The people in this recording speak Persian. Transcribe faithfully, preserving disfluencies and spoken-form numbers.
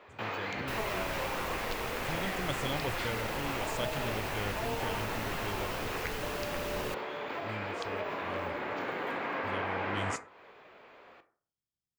میدونم که مثلا با تراپی یا ساکی با تراپی که الان که بکنی دارم این میشه مینز